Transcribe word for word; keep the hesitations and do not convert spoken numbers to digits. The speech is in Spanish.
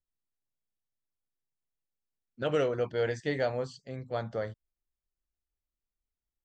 No, pero lo peor es que, digamos, en cuanto a